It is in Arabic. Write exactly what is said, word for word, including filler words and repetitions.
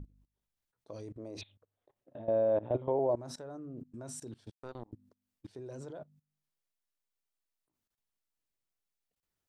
طيب ماشي. آه هل هو مثلا مثل في فيلم الفيل الأزرق؟